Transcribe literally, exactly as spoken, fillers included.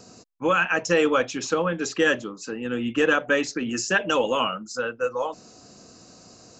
Well, I tell you what, you're so into schedules. So, you know, you get up basically, you set no alarms. Uh, the long